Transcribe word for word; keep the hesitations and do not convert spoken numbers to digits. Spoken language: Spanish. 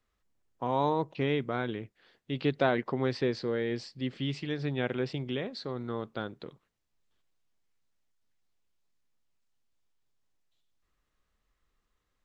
Ok, vale. ¿Y qué tal? ¿Cómo es eso? ¿Es difícil enseñarles inglés o no tanto?